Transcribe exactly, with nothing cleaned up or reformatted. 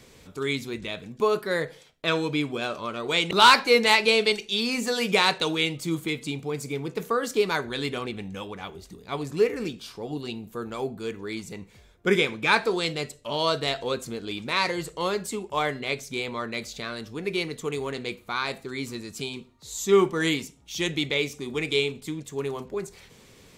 threes with Devin Booker, and we'll be well on our way. Locked in that game and easily got the win, two fifteen points again. With the first game, I really don't even know what I was doing. I was literally trolling for no good reason. But again, we got the win. That's all that ultimately matters. On to our next game, our next challenge. Win the game to twenty-one and make five threes as a team. Super easy. Should be basically win a game to twenty-one points.